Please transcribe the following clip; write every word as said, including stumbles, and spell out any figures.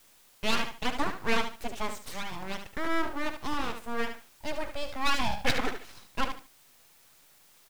Yeah, I don't like to just try and like, oh, what if, or it would be great.